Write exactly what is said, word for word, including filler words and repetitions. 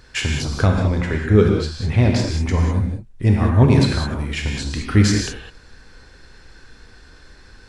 of complementary goods enhance the enjoyment. Inharmonious combinations decrease it.